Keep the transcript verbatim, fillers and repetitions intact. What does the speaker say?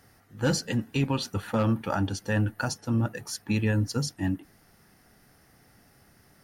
This enables the firm to understand customer experiences and